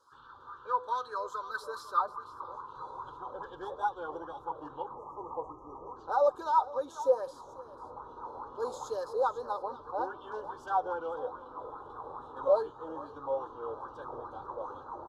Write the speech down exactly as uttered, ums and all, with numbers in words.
Your audio's on this this side. If it hit that way, I'm going to get a fucking mug full of fucking food. Ah, look at that, police chase. Police chase, are you having that one? Huh? You know this side there, don't you? It is the most uh, protected on that property.